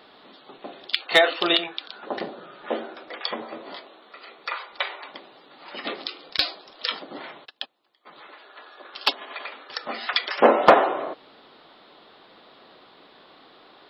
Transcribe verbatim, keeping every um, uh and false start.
carefully.